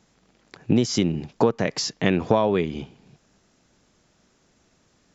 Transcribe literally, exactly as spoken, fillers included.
Nissin, Kotex, and Huawei.